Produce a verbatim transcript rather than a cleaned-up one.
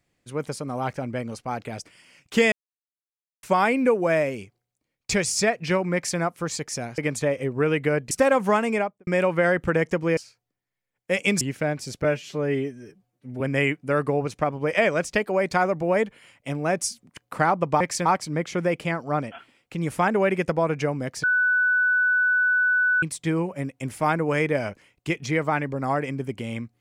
is with us on the Locked On Bengals podcast, can find a way to set Joe Mixon up for success against a, a really good, instead of running it up the middle very predictably in defense, especially when they their goal was probably, hey, let's take away Tyler Boyd and let's crowd the box and make sure they can't run it. Can you find a way to get the ball to Joe Mixon? Needs to and, and find a way to get Giovanni Bernard into the game.